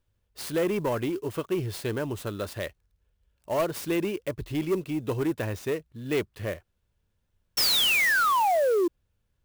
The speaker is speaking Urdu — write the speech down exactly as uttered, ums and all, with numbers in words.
سلیری باڈی افقی حصے میں مثلث ہے اور سلیری ایپیتھیلیم کی دوہری تہہ سے لیپت ہے۔